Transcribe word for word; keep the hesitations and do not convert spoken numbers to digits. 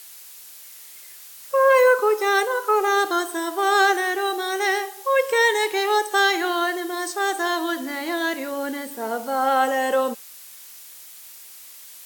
Fáj a kutyának a lába, szavale romale, úgy kell neki, hogy fájjon, más házához ne járjon, szavale rom.